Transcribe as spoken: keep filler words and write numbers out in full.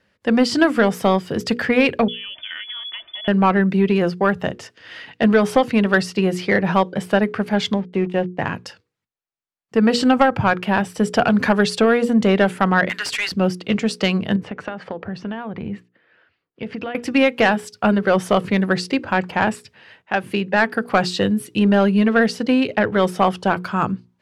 The mission of Real Self is to create a and modern beauty is worth it, and Real Self University is here to help aesthetic professionals do just that. The mission of our podcast is to uncover stories and data from our industry's most interesting and successful personalities. If you'd like to be a guest on the Real Self University podcast, have feedback or questions, email university at realself dot com.